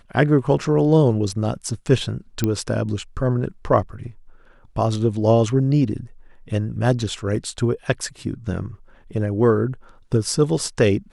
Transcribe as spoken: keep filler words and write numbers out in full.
Agriculture alone was not sufficient to establish permanent property. Positive laws were needed, and magistrates to execute them. In a word, the civil state